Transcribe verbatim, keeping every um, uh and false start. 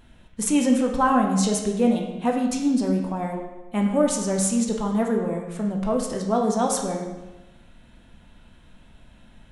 The season for plowing is just beginning. Heavy teams are required, and horses are seized upon everywhere, from the post as well as elsewhere.